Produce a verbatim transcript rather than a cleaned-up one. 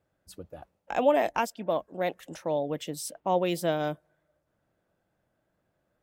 It's with that. I wanna ask you about rent control, which is always a